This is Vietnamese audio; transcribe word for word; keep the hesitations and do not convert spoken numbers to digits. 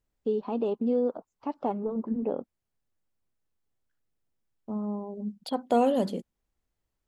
thì hãy đẹp như Captain luôn cũng được. Ờ, Sắp tới là chị